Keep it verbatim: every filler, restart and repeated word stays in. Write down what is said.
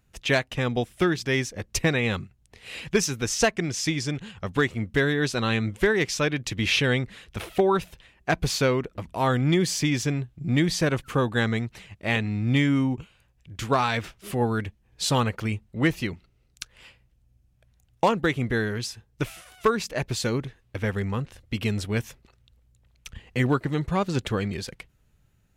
with Jack Campbell, Thursdays at ten a.m. This is the second season of Breaking Barriers, and I am very excited to be sharing the fourth episode of our new season, new set of programming, and new drive forward sonically with you. On Breaking Barriers, the first episode of every month begins with a work of improvisatory music.